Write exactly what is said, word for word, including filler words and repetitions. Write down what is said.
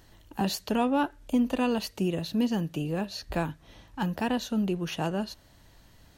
Es troba entre les tires més antigues que, encara són dibuixades,